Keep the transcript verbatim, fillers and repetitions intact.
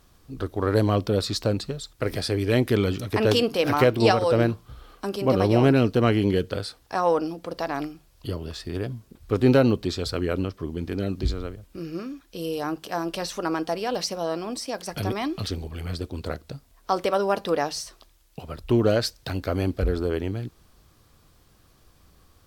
recorrerem a altres instàncies, perquè és evident que la, aquest, en quin tema? Aquest governament... En quin bueno, tema? De moment en el tema Guinguetes. A on ho portaran? Ja ho decidirem. Però tindran notícies aviat, no es preocupin, tindran notícies aviat. Uh-huh. I en, en què es fonamentaria la seva denúncia exactament? El, els incompliments de contracte. El tema d'obertures? Obertures, tancament per esdeveniment.